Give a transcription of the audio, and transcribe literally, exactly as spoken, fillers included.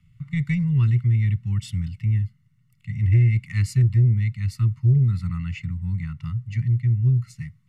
कि कई ममालिक में ये रिपोर्ट्स मिलती हैं कि इन्हें एक ऐसे दिन में एक ऐसा फूल नज़र आना शुरू हो गया था जो इनके मुल्क से